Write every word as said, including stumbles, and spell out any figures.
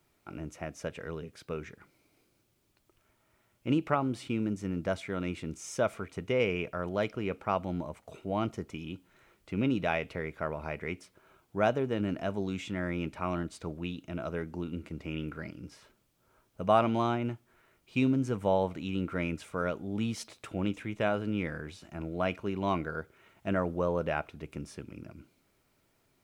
and it's had such early exposure. Any problems humans in industrial nations suffer today are likely a problem of quantity, too many dietary carbohydrates, rather than an evolutionary intolerance to wheat and other gluten-containing grains. The bottom line, humans evolved eating grains for at least twenty-three thousand years, and likely longer, and are well adapted to consuming them.